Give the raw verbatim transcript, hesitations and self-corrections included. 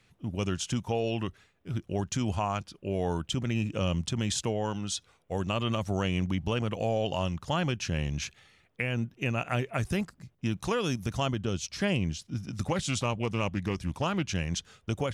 whether it's too cold or, or too hot or too many um, too many storms or not enough rain. We blame it all on climate change. And and I, I think you know, clearly the climate does change. The question is not whether or not we go through climate change. The question